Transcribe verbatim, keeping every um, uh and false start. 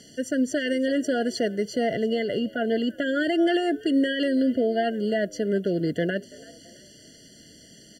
സംസാരങ്ങളിൽ sir ശ്രദ്ധിച്ച് അല്ലെങ്കിൽ ഈ പറഞ്ഞ ഈ താരങ്ങളെ പിന്നാലെ ഒന്നും പോകാറില്ല അച്ഛന് തോന്നിയിട്ടുണ്ട്.